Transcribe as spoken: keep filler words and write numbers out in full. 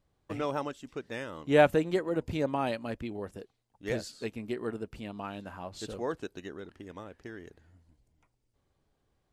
I don't know how much you put down. Yeah, if they can get rid of P M I, it might be worth it. Yes. They can get rid of the P M I in the house. It's so. worth it to get rid of P M I, period.